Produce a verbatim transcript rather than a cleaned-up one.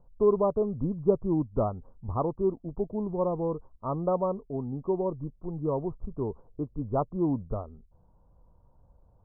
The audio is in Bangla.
উত্তর বাটন দ্বীপ জাতীয় উদ্যান ভারতের উপকূল বরাবর আন্দামান ও নিকোবর দ্বীপপুঞ্জে অবস্থিত একটি জাতীয় উদ্যান।